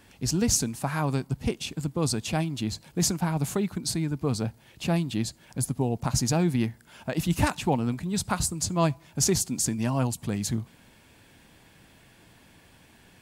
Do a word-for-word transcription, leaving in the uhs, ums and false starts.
is listen for how the, the pitch of the buzzer changes. Listen for how the frequency of the buzzer changes as the ball passes over you. Uh, if you catch one of them, can you just pass them to my assistants in the aisles, please? Who